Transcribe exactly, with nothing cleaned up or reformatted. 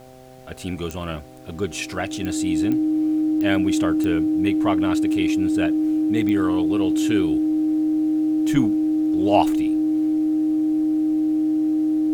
a team goes on a, a good stretch in a season, and we start to make prognostications that maybe are a little too, too lofty.